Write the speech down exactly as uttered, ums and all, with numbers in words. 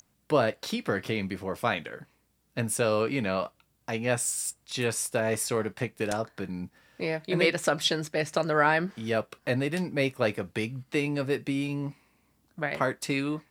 But Keeper came before Finder. And so, you know, I guess just I sort of picked it up and... Yeah, you and made they, assumptions based on the rhyme. Yep. And they didn't make like a big thing of it being right. part two.